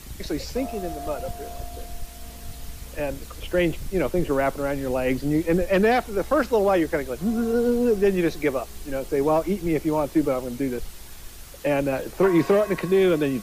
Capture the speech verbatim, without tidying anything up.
actually sinking in the mud up here like this. And strange, you know, things are wrapping around your legs, and you, and and after the first little while, you're kind of going, then you just give up, you know, say, well, eat me if you want to, but I'm going to do this. And uh, th you throw it in the canoe, and then you